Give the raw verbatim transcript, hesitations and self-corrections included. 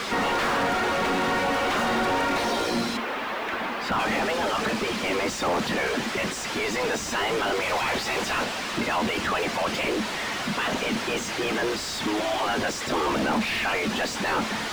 So having a look at the M S R two, it's using the same millimeter wave sensor, the L D twenty-four ten, but it is even smaller this time, and I'll show you just now.